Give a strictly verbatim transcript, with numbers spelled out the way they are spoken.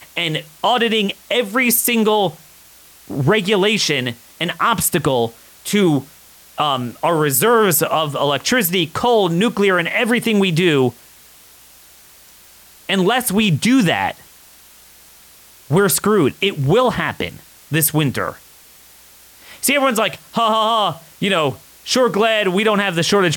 and auditing every single regulation and obstacle to um, our reserves of electricity, coal, nuclear, and everything we do. Unless we do that, we're screwed. It will happen this winter. See, everyone's like, ha ha ha, you know, sure glad we don't have the shortage